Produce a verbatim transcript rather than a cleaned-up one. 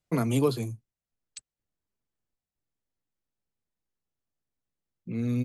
Con amigos, sí.